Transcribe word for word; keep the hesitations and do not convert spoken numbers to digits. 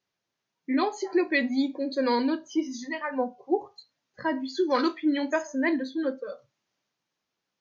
L'encyclopédie contenant notices généralement courtes traduit souvent l'opinion personnelle de son auteur.